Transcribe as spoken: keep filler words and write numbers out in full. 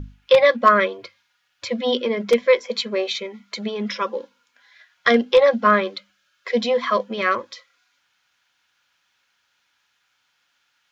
In a bind, to be in a different situation, to be in trouble. I'm in a bind. Could you help me out?